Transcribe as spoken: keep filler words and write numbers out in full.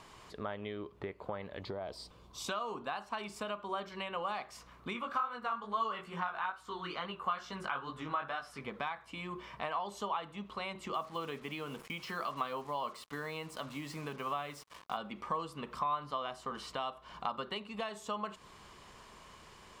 my new Bitcoin address. So that's how you set up a Ledger Nano X. Leave a comment down below if you have absolutely any questions. I will do my best to get back to you. And also, I do plan to upload a video in the future of my overall experience of using the device, uh, the pros and the cons, all that sort of stuff. Uh, but thank you guys so much.